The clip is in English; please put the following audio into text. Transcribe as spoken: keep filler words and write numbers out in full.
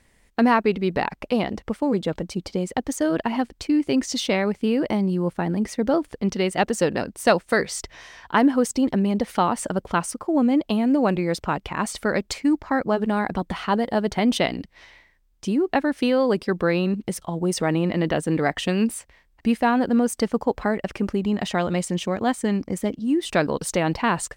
I'm happy to be back, and before we jump into today's episode, I have two things to share with you, and you will find links for both in today's episode notes. So first, I'm hosting Amanda Foss of A Classical Woman and the Wonder Years podcast for a two-part webinar about the habit of attention. Do you ever feel like your brain is always running in a dozen directions? Have you found that the most difficult part of completing a Charlotte Mason short lesson is that you struggle to stay on task